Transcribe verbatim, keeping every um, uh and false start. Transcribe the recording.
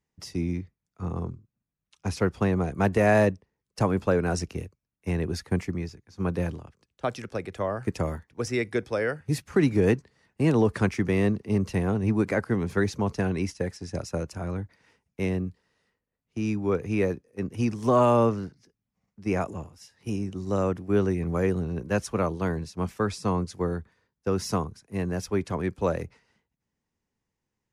to, um, I started playing. My, my dad taught me to play when I was a kid, and it was country music. So my dad loved. Taught you to play guitar? Guitar. Was he a good player? He's pretty good. He had a little country band in town. He would, I grew up in a very small town in East Texas outside of Tyler, and he would, he had, and he loved the Outlaws. He loved Willie and Waylon, and that's what I learned. So my first songs were those songs, and that's what he taught me to play.